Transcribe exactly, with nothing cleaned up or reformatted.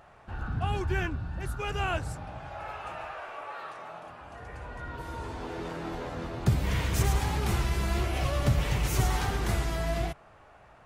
Odin is with us!